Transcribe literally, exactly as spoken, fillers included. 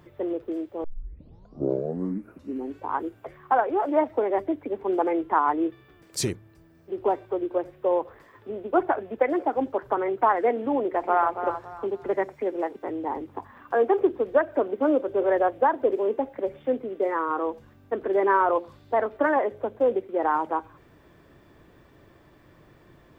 queste mie sintomi mentali. Allora, io riesco le caratteristiche fondamentali sì. di questo, di questo di, di questa dipendenza comportamentale, ed è l'unica tra l'altro con tutte le caratteristiche della dipendenza. Allora, intanto il soggetto ha bisogno per giocare d'azzardo di quantità crescenti di denaro, sempre denaro, per ottenere la situazione desiderata.